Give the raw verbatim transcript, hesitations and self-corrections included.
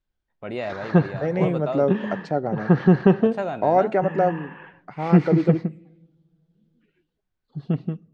बढ़िया है भाई बढ़िया। नहीं और नहीं बताओ। मतलब अच्छा गाना है। अच्छा गाना है और ना। क्या मतलब, हाँ कभी कभी